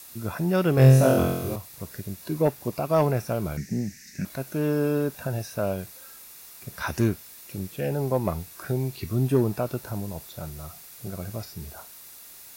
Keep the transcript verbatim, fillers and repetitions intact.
그 한여름 햇살이요. 그렇게 좀 뜨겁고 따가운 햇살 말고 따뜻한 햇살 가득 좀 쬐는 것만큼 기분 좋은 따뜻함은 없지 않나 생각을 해봤습니다.